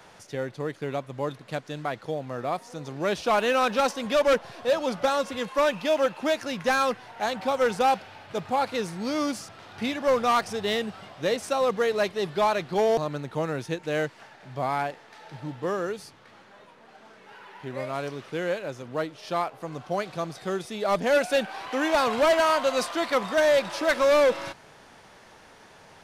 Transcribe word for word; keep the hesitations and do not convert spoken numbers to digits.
Territory cleared up the boards, but kept in by Cole Murdoff. Sends a wrist shot in on Justin Gilbert. It was bouncing in front. Gilbert quickly down and covers up. The puck is loose. Peterborough knocks it in. They celebrate like they've got a goal. Um, in the corner is hit there by Hubers. Peterborough not able to clear it as a right shot from the point comes courtesy of Harrison. The rebound right on to the stick of Greg Trickolo.